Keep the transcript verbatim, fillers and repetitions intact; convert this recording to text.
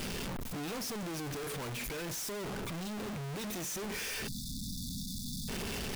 L'ensemble des E T F ont récupéré cent mille B T C.